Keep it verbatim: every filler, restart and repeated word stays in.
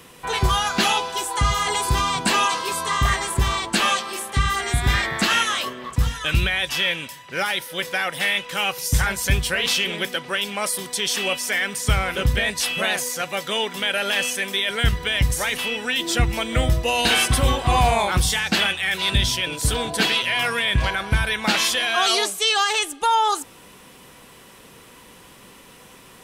Imagine life without handcuffs, concentration with the brain muscle tissue of Samson, the bench press of a gold medalist in the Olympics, rifle reach of Manute Ball's two arms. I'm shotgun ammunition, soon to be airing when I'm not in my shell. Oh, you see all his balls.